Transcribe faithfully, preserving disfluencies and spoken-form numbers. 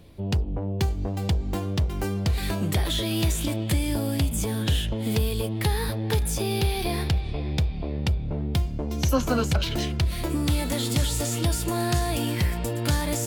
Даже если ты уйдешь, велика потеря. Не дождешься слез моих,